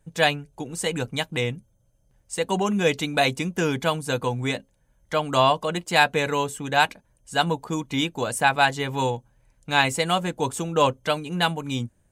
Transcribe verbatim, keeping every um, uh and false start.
tranh cũng sẽ được nhắc đến. Sẽ có bốn người trình bày chứng từ trong giờ cầu nguyện, trong đó có Đức cha Pero Sudat, giám mục hưu trí của Sarajevo. Ngài sẽ nói về cuộc xung đột trong những năm một nghìn